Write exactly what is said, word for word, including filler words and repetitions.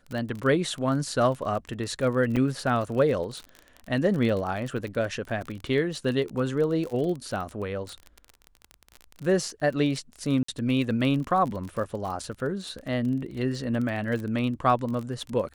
than to brace oneself up to discover New South Wales, and then realize with a gush of happy tears that it was really Old South Wales. This, at least, seems to me the main problem for philosophers, and is in a manner the main problem of this book.